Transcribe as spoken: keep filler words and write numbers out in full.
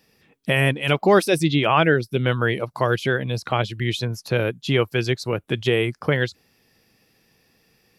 And, and of course, S E G honors the memory of Karcher and his contributions to geophysics with the J. Clingers.